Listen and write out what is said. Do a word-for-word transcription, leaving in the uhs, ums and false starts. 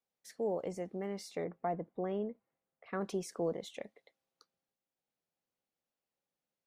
The school is administered by the Blaine County School District.